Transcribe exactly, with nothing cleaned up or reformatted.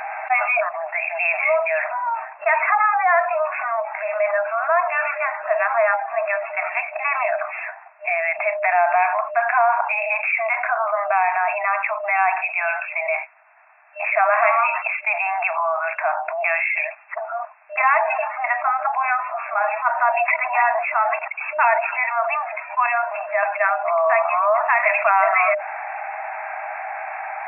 Kendi yolunda diye düşünüyorum. Ya karar verdiğim için mutluyum en azından. Göreceğiz tabii, hayatına gösterecek, bilemiyoruz. Evet, hep beraber mutlaka e, iletişimde kalalım Berna. İnan çok merak ediyorum seni. İnşallah her şey istediğin gibi olur tatlım. Görüşürüz. Geldi İzmir'e, sana da boyoz ısmarlayayım. Hatta bir kere geldi şu anda. Gidip siparişlerimi alayım. Gidip boyoz diyeceğim biraz. Sen gelin. Hadi.